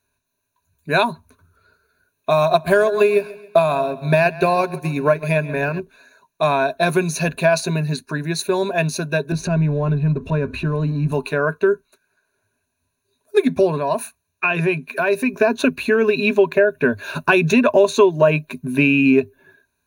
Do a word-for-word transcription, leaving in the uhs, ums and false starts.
Yeah. Uh, apparently, uh, Mad Dog, the right-hand man, uh, Evans had cast him in his previous film and said that this time he wanted him to play a purely evil character. I think he pulled it off. I think I think that's a purely evil character. I did also like the